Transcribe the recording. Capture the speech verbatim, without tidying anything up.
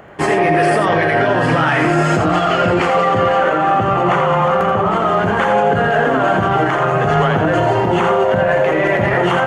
Singing this song and it goes like.